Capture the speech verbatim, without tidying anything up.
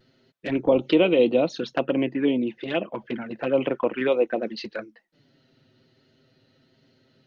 En cualquiera de ellas está permitido iniciar o finalizar el recorrido de cada visitante.